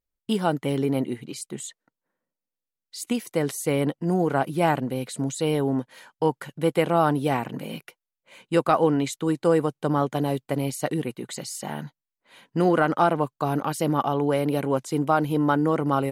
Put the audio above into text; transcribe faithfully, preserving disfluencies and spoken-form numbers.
Ihanteellinen yhdistys. Stiftelseen Nora Järnvägsmuseum och Veteranjärnväg, joka onnistui toivottomalta näyttäneessä yrityksessään. Noran arvokkaan asema-alueen ja Ruotsin vanhimman normaali